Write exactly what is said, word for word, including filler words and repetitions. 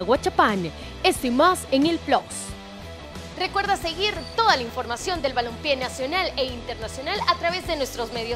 Huachapán. Esto y más en el Plus. Recuerda seguir toda la información del balompié nacional e internacional a través de nuestros medios